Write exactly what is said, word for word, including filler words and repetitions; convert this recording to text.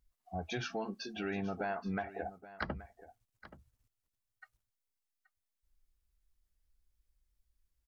I just want to dream about Mecca. About Mecca.